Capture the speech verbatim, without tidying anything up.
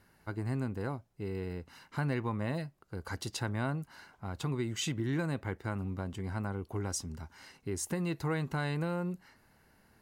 하긴 했는데요. 예, 한 앨범에 같이 참여한 천구백육십일 년에 발표한 음반 중에 하나를 골랐습니다. 예, 스탠리 토렌타인은